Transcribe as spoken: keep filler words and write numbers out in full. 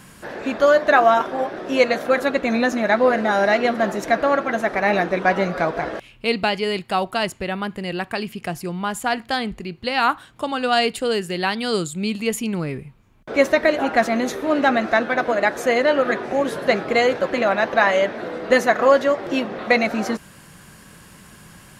Y todo el trabajo y el esfuerzo que tiene la señora gobernadora Diana Francisca Toro para sacar adelante el Valle del Cauca. El Valle del Cauca espera mantener la calificación más alta en triple A, como lo ha hecho desde el año dos mil diecinueve. Que esta calificación es fundamental para poder acceder a los recursos del crédito que le van a traer desarrollo y beneficios.